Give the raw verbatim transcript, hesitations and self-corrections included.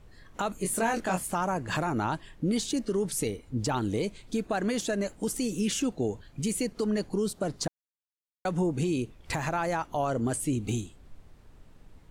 अब इस्राएल का सारा घराना निश्चित रूप से जान ले कि परमेश्वर ने उसी यीशु को जिसे तुमने क्रूस पर प्रभु भी ठहराया और मसीह भी।